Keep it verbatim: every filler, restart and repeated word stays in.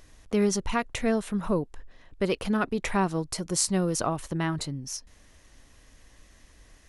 There is a pack trail from Hope, but it cannot be traveled till the snow is off the mountains.